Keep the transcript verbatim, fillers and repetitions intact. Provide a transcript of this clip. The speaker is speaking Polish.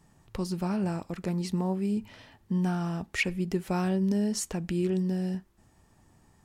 pozwala organizmowi na przewidywalny, stabilny